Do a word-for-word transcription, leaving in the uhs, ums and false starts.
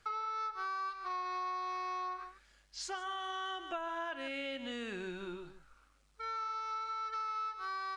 Somebody new.